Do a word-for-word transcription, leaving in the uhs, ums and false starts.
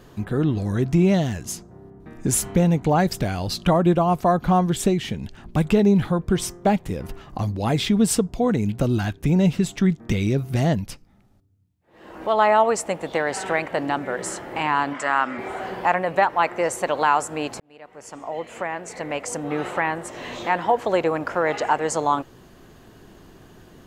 Anchor Laura Diaz. Hispanic Lifestyle started off our conversation by getting her perspective on why she was supporting the Latina History Day event. Well, I always think that there is strength in numbers, and um, at an event like this, it allows me to meet up with some old friends, to make some new friends, and hopefully to encourage others along.